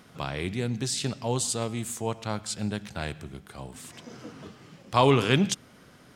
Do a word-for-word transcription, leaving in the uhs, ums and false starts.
bei, die ein bisschen aussah wie vortags in der Kneipe gekauft. Paul Rindt